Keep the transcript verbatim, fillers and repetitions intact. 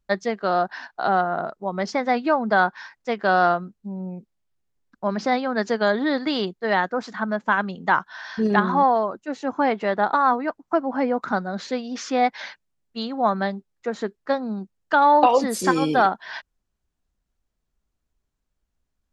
呃这个呃我们现在用的这个嗯。我们现在用的这个日历，对啊，都是他们发明的。然嗯后就是会觉得啊，用会不会有可能是一些比我们就是更高高智商级。的